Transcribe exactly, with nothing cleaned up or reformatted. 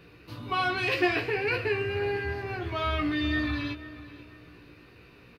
Mommy! Mommy!